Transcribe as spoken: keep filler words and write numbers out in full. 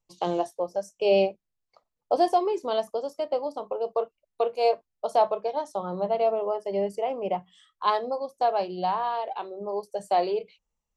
gustan, las cosas que, o sea, eso mismo, las cosas que te gustan, porque, porque, porque, o sea, ¿por qué razón? A mí me daría vergüenza yo decir, ay, mira, a mí me gusta bailar, a mí me gusta salir.